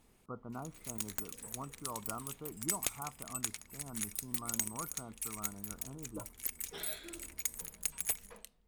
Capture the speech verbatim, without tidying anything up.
But the nice thing is that once you're all done with it, you don't have to understand machine learning or transfer learning or any of these